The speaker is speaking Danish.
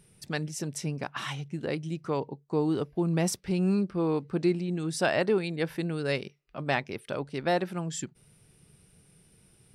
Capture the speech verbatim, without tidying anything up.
Hvis man ligesom tænker, ah, jeg gider ikke lige gå, gå ud og bruge en masse penge på, på det lige nu, så er det jo egentlig at finde ud af og mærke efter, okay, hvad er det for nogle symptomer?